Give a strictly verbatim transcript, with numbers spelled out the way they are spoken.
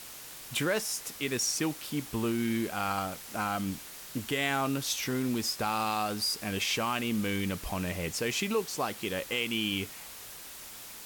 dressed in a silky blue uh, um, gown strewn with stars and a shiny moon upon her head. So she looks like, you know, any